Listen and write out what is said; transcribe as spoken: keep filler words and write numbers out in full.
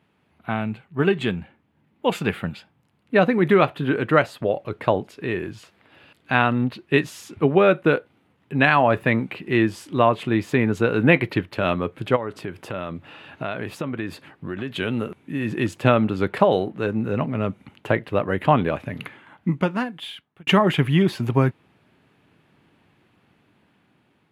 and religion. What's the difference? Yeah, I think we do have to address what a cult is. And it's a word that now I think is largely seen as a negative term, a pejorative term. Uh, if somebody's religion is, is termed as a cult, then they're not going to take to that very kindly, I think. But that pejorative use of the word